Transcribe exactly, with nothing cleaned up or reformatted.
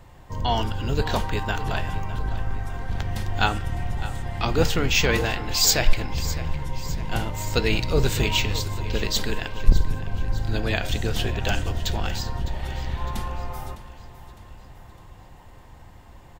on another copy of that layer. Um, I'll go through and show you that in a second uh, for the other features that it's good at, and then we don't have to go through the dialog twice.